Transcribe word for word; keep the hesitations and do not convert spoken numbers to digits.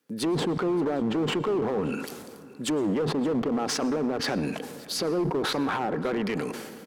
जेसुकै वा जोसुकै होन् जो यस यज्ञमा संलग्न छन् सबैको संहार गरिदिनु।